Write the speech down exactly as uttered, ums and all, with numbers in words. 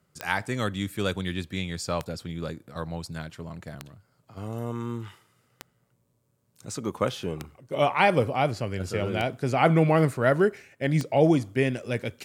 acting, or do you feel like when you're just being yourself, that's when you like are most natural on camera? Um, that's a good question. Uh, I have a, I have something that's to say really... on that because I've known Marlon forever, and he's always been like a